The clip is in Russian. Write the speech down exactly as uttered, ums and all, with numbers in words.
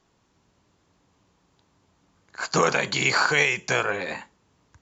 кто такие хейтеры